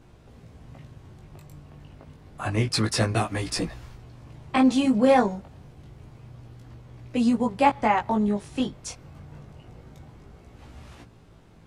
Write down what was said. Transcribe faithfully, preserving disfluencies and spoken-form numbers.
I need to attend that meeting. And you will. But you will get there on your feet.